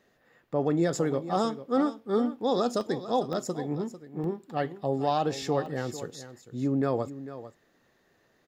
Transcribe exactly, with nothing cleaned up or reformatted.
But when you have somebody go, uh, uh, uh, oh, that's something, oh, that's something, mm-hmm, mm-hmm, like a lot of short answers, you know it.